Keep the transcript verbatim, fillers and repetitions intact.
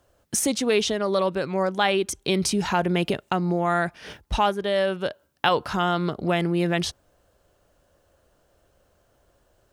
situation a little bit more light into how to make it a more positive outcome when we eventually